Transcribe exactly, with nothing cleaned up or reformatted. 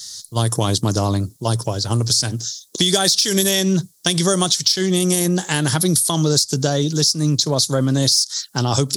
Likewise, my darling. Likewise, one hundred percent. For you guys tuning in, thank you very much for tuning in and having fun with us today, listening to us reminisce. And I hope